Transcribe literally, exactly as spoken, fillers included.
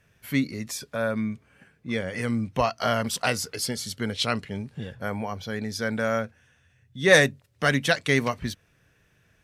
defeated. Um, yeah, um, but um, as since he's been a champion, yeah. um, what I'm saying is, and uh, yeah, Badou Jack gave up his